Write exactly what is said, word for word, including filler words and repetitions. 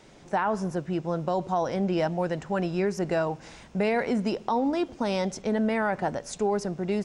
Thousands of people in Bhopal, India, more than twenty years ago. Bayer is the only plant in America that stores and produces